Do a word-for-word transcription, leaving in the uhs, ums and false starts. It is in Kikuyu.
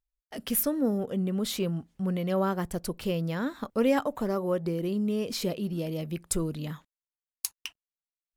Kisumu nĩ mũciĩ mũnene wa gatatũ Kenya, ũrĩa ũkoragwo ndere-inĩ cia iria rĩa Victoria.